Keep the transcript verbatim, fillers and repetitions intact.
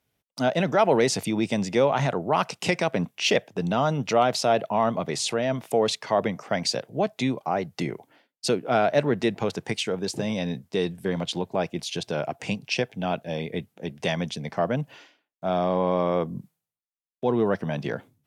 Uh, in a gravel race a few weekends ago, I had a rock kick up and chip the non-drive side arm of a SRAM Force carbon crankset. What do I do? So uh, Edward did post a picture of this thing, and it did very much look like it's just a, a paint chip, not a, a, a damage in the carbon. Uh, what do we recommend here?